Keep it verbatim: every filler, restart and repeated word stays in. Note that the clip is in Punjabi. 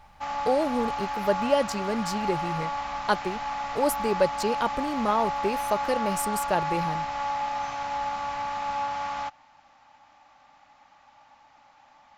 ਉਹ ਹੁਣ ਇੱਕ ਵਧੀਆ ਜੀਵਨ ਜੀ ਰਹੀ ਹੈ ਅਤੇ ਉਸ ਦੇ ਬੱਚੇ ਆਪਣੀ ਮਾਂ ਉੱਤੇ ਫ਼ਖਰ ਮਹਿਸੂਸ ਕਰਦੇ ਹਨ।